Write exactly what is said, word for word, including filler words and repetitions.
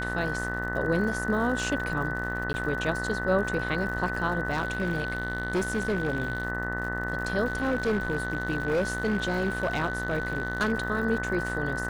face, but when the smiles should come, it were just as well to hang a placard about her neck, "This is a woman." The telltale dimples would be worse than Jane for outspoken, untimely truthfulness,